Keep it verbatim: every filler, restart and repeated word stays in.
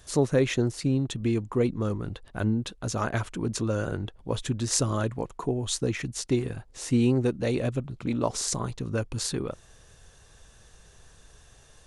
Consultation seemed to be of great moment, and, as I afterwards learned, was to decide what course they should steer, seeing that they evidently lost sight of their pursuer.